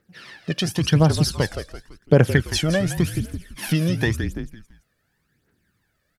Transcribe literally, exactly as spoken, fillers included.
Deci este ceva suspect. Perfecțiunea este finită. Este